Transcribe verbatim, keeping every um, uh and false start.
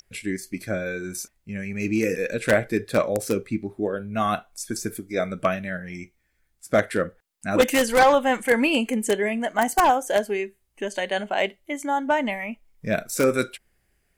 introduced because, you know, you may be attracted to also people who are not specifically on the binary spectrum. Now, Which is relevant for me, considering that my spouse, as we've just identified, is non-binary. Yeah, so the